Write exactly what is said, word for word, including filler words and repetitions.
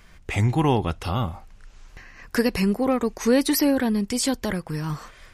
벵고러 같아. 그게 벵고러로 구해주세요라는 뜻이었더라고요.